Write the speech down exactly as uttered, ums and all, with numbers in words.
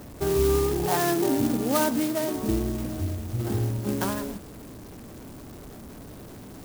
And what did I do? I